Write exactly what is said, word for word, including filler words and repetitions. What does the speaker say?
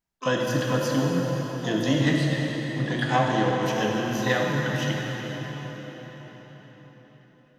weil die Situation der Seehecht und der Kabeljau-Bestände sehr unterschiedlich sind.